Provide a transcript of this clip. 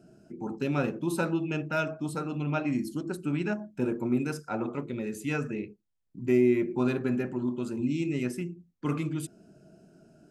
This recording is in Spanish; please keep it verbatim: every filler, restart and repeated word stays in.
y por tema de tu salud mental, tu salud normal y disfrutes tu vida, te recomiendas al otro que me decías de, de poder vender productos en línea y así, porque incluso